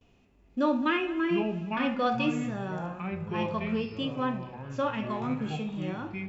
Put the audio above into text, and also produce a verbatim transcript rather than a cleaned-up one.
No, mine, mine, I got this, uh, I got creative one. So I got one question here.